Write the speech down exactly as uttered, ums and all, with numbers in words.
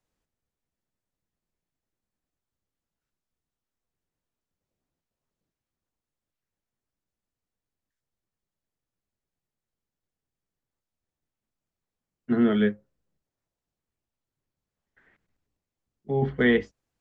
No, no le. Uf,